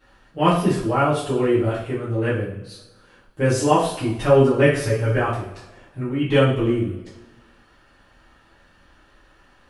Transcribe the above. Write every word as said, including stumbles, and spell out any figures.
What's this wild story about him and the Levins? Veslovsky tells Alexei about it, and we don't believe it.